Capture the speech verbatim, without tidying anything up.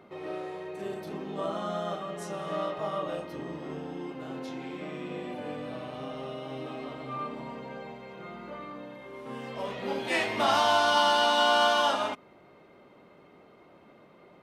Te tumaca paletu na dživia. Od muky má